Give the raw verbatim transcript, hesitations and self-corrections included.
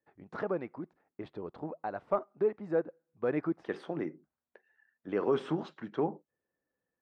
Une très bonne écoute et je te retrouve à la fin de l'épisode. Bonne écoute. Quelles sont les, les ressources plutôt